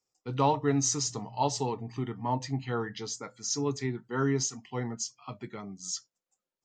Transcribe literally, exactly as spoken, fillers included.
The Dahlgren system also included mounting carriages that facilitated various employments of the guns.